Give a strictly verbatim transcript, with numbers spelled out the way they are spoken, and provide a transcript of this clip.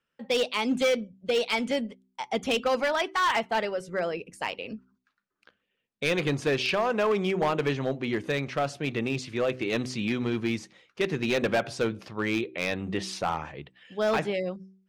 they ended they ended a takeover like that. I thought it was really exciting. Anakin says, Sean, knowing you, WandaVision won't be your thing. Trust me, Denise, if you like the M C U movies, get to the end of episode three and decide. Will I, do.